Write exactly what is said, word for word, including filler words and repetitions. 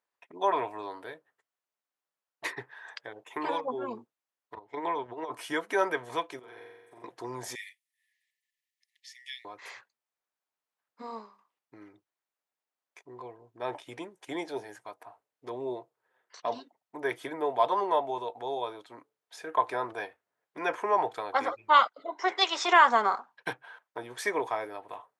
캥거루로 부르던데? 약간 캥거루. 캥거루. 어, 캥거루 뭔가 귀엽긴 한데 무섭기도 해. 동- 동시에 신기한 것 같아. 어. 음, 캥거루. 난 기린? 기린이 좀 재밌을 것 같아. 너무 아 기린? 근데 기린 너무 맛없는 거 먹어 먹어가지고 좀 싫을 것 같긴 한데 맨날 풀만 먹잖아 맞아. 기린. 오빠 소 풀떼기 싫어하잖아. 난 육식으로 가야 되나 보다.